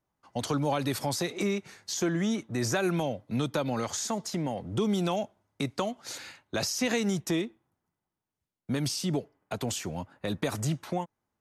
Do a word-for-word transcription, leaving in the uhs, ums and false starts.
entre le moral des Français et celui des Allemands, notamment leur sentiment dominant étant la sérénité, même si, bon, attention, hein, elle perd dix points.